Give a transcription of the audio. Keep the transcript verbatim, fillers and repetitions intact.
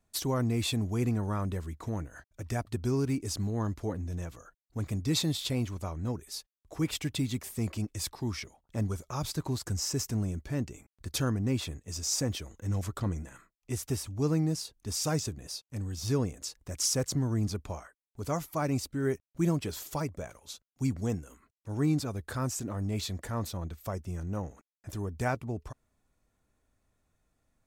To our nation waiting around every corner, adaptability is more important than ever. When conditions change without notice, quick strategic thinking is crucial. And with obstacles consistently impending, determination is essential in overcoming them. It's this willingness, decisiveness, and resilience that sets Marines apart. With our fighting spirit, we don't just fight battles, we win them. Marines are the constant our nation counts on to fight the unknown. And through adaptable... Pro-